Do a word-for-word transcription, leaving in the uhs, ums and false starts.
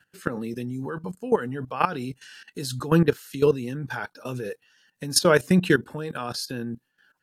differently than you were before, and your body is going to feel the impact of it. And so I think your point, Austin,